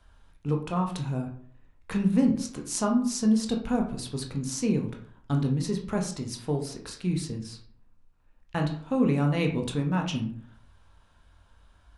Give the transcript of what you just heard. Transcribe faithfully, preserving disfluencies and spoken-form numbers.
looked after her, convinced that some sinister purpose was concealed under Missus Presty's false excuses, and wholly unable to imagine